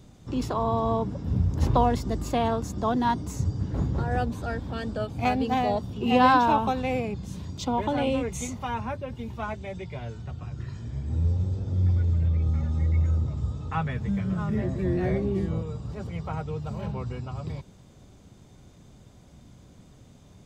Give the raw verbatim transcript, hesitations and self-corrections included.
Piece of stores that sells donuts. Arabs are fond of and, having uh, coffee. Yeah. And chocolates. Chocolates. King Fahad or King Fahad Medical? Tapat. Ah, medical. Ah, medical. Thank you. Kasi King Fahad Road na kami, border na kami.